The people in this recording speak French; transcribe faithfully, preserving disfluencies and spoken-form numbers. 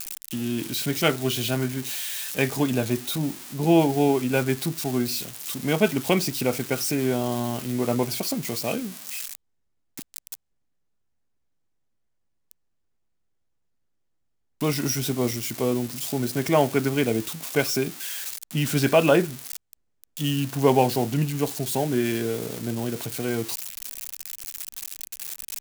Et ce mec-là, gros, j'ai jamais vu. Eh, gros, il avait tout. Gros, gros, il avait tout pour réussir. Tout. Mais en fait, le problème, c'est qu'il a fait percer un... une... la mauvaise personne, tu vois, ça arrive. Moi, je, je sais pas, je suis pas non plus trop, mais ce mec-là, en vrai de vrai, il avait tout pour percer. Il faisait pas de live. Il pouvait avoir genre deux mille viewers constants, mais, euh, mais non, il a préféré... Euh,